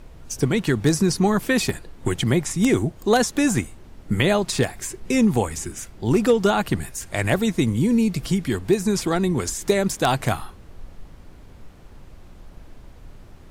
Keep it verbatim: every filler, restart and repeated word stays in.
It's to make your business more efficient, which makes you less busy. Mail checks, invoices, legal documents, and everything you need to keep your business running with Stamps dot com.